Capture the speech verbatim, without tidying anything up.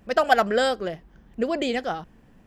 ไม่ต้องมาลำเลิกเลยนึกว่าดีนักเหรอ